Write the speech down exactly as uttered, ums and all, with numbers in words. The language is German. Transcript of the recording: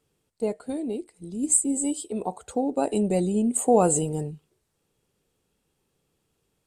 Der König ließ sie sich im Oktober in Berlin vorsingen.